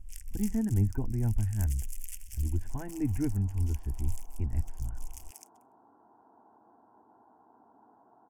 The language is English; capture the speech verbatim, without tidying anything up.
But his enemies got the upper hand, and he was finally driven from the city in exile.